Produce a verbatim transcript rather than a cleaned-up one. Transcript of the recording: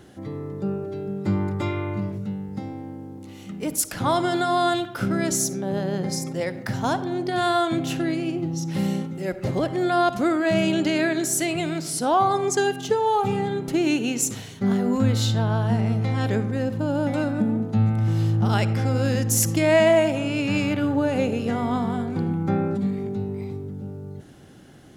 It's coming on Christmas, they're cutting down trees, they're putting up reindeer and singing songs of joy and peace. I wish I had a river I could skate away on.